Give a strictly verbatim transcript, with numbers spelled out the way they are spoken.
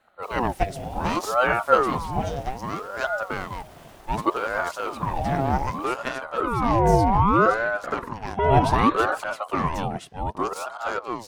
Website.